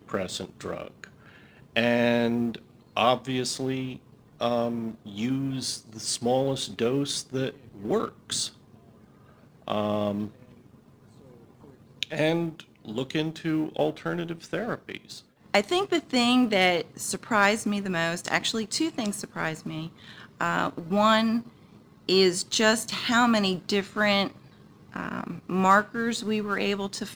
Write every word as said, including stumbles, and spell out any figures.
antidepressant drug, and obviously um, use the smallest dose that works. Um, and look into alternative therapies. I think the thing that surprised me the most, actually two things surprised me. Uh, one is just how many different um, markers we were able to